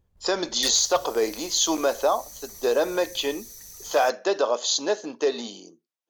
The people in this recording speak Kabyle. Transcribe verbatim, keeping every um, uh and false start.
tamedyezt taqbaylit s umata tedder am akken tɛedda-d ɣef snat n taliyin.